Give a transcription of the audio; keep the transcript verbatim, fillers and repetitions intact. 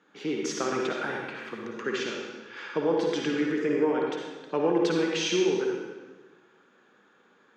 Head starting to ache from the pressure. I wanted to do everything right. I wanted to make sure that